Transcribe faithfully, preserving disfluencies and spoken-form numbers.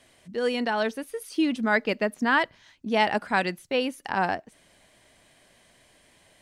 billion dollars. This is a huge market. That's not yet a crowded space. Uh,